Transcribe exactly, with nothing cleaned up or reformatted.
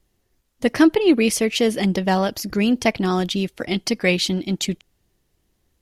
The company researches and develops green technology for integration into